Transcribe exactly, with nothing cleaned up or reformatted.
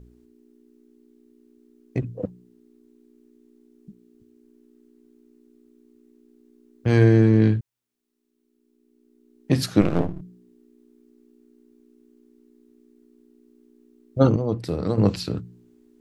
えー、いつ来るの？な何月何月？